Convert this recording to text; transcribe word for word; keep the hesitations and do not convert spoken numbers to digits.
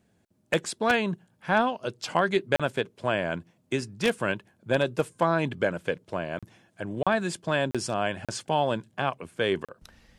Explain how a target benefit plan is different than a defined benefit plan and why this plan design has fallen out of favor.